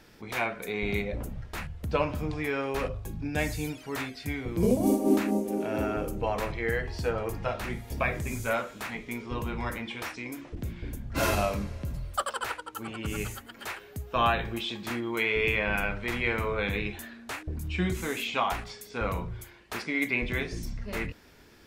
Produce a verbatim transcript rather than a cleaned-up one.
We have a Don Julio nineteen forty-two uh, bottle here, so thought we'd spice things up, make things a little bit more interesting. Um, we thought we should do a uh, video, a truth or shot. So this could get dangerous. Okay. It,